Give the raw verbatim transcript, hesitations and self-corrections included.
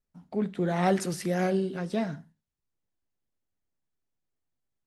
cultural, social allá.